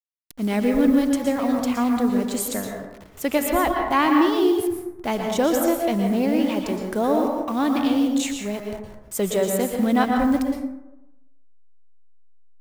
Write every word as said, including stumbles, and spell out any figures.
And everyone went to their own town to register. So guess what? That means that Joseph and Mary had to go on a trip. So Joseph went up from the